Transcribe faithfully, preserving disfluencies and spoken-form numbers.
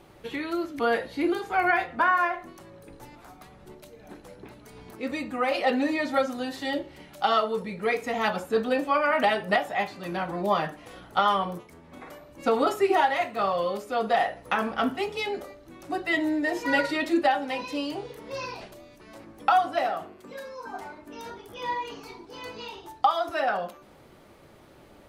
shoes, but she looks all right. Bye. It'd be great. A New Year's resolution uh, would be great to have a sibling for her. That that's actually number one. Um, so we'll see how that goes. So that I'm I'm thinking within this next year, two thousand eighteen. Oh, Zell. Oh, Zell.